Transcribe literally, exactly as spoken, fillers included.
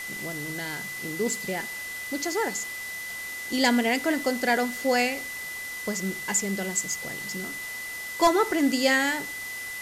o en una industria muchas horas. Y la manera en que lo encontraron fue pues haciendo las escuelas, ¿no? ¿Cómo aprendía